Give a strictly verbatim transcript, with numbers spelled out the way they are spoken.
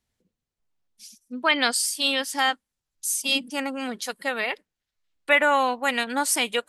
Bueno, sí, o sea, sí tiene mucho que ver, pero bueno, no sé, yo